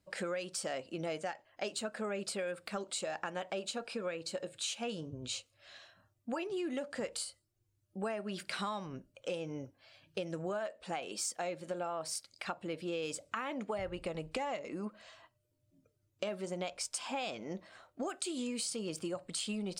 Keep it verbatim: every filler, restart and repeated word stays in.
curator, you know, that H R curator of culture and that H R curator of change. When you look at where we've come in in the workplace over the last couple of years and where we're going to go over the next ten, what do you see as the opportunity